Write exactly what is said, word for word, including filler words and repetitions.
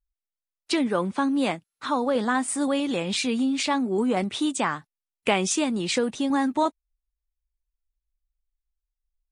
阵容方面，号位拉斯威廉士因伤无缘披甲。感谢你收听安播。